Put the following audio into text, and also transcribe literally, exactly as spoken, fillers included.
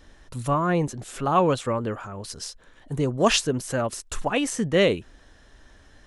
vines and flowers around their houses, and they wash themselves twice a day.